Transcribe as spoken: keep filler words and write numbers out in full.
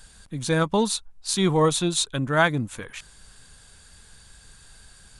Examples: seahorses and dragonfish.